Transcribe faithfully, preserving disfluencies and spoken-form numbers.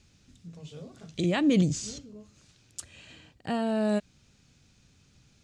Bonjour. Et Amélie. Bonjour. Euh...